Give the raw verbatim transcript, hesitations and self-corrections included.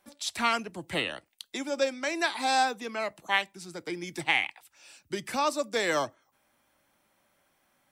time to prepare, even though they may not have the amount of practices that they need to have because of their